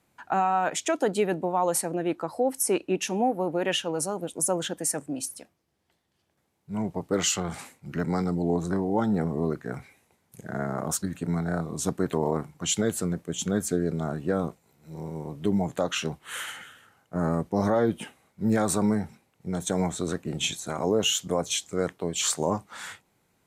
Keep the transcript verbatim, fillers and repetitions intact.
Що тоді відбувалося в Новій Каховці і чому ви вирішили залишитися в місті? Ну, по-перше, для мене було здивування велике, оскільки мене запитували, почнеться, не почнеться війна. Я ну, думав так, що пограють м'язами і на цьому все закінчиться. Але ж двадцять четвертого числа